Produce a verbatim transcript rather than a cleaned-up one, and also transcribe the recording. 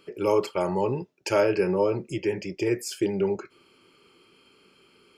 Laut Ramon Teil der neuen Identitätsfindung.